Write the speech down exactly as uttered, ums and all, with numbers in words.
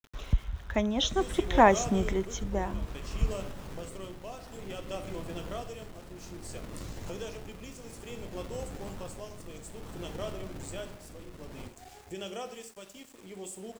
Конечно, прекрасней для тебя. Построил башню и, отдав его виноградарям, отключился. Когда же приблизилось время плодов, он послал своих слуг к виноградарям взять свои плоды. Виноградари, схватив его слуг,